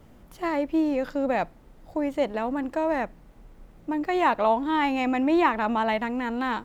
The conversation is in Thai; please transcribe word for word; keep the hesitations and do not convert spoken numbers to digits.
ใช่พี่คือแบบคุยเสร็จแล้วมันก็แบบมันก็อยากร้องไห้ไงมันไม่อยากทำอะไรทั้งนั้นน่ะ